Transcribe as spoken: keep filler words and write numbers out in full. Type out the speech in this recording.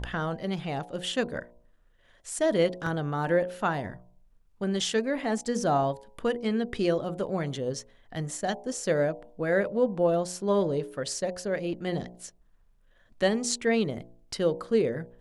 pound and a half of sugar. Set it on a moderate fire. When the sugar has dissolved, put in the peel of the oranges and set the syrup where it will boil slowly for six or eight minutes. Then strain it till clear